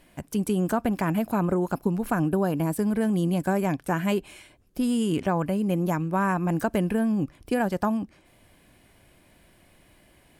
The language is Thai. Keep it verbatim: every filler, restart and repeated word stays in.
จริงๆก็เป็นการให้ความรู้กับคุณผู้ฟังด้วยนะคะซึ่งเรื่องนี้เนี่ยก็อยากจะให้ที่เราได้เน้นย้ำว่ามันก็เป็นเรื่องที่เราจะต้อง